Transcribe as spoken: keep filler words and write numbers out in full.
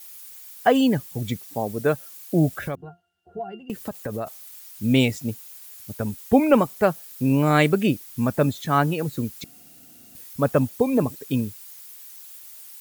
ꯑꯩꯅ ꯍꯧꯖꯤꯛ ꯐꯥꯎꯕꯗ ꯎꯈ꯭ꯔꯕ ꯈ꯭ꯋꯥꯏꯗꯒꯤ ꯐꯠꯇꯕ ꯃꯦꯁꯅꯤ꯫ ꯃꯇꯝ ꯄꯨꯝꯅꯃꯛꯇ ꯉꯥꯏꯕꯒꯤ ꯃꯇꯝ ꯁꯥꯡꯉꯤ ꯑꯃꯁꯨꯡ ꯃꯇꯝ ꯄꯨꯝꯅꯃꯛꯇ ꯏꯪꯉꯤ꯫